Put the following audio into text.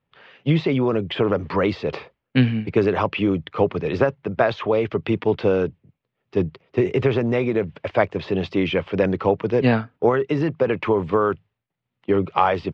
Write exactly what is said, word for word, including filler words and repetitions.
You say you want to sort of embrace it mm-hmm. because it helps you cope with it. Is that the best way for people to, to, to, if there's a negative effect of synesthesia, for them to cope with it? Yeah. Or is it better to avert your eyes if